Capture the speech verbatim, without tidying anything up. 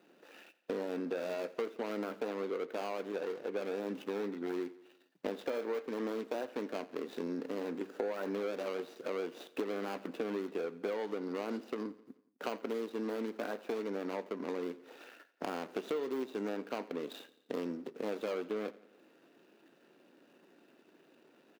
And uh, first one in my family to go to college. I, I got an engineering degree and started working in manufacturing companies. And, and before I knew it, I was I was given an opportunity to build and run some companies in manufacturing, and then ultimately uh, facilities, and then companies. And as I was doing it,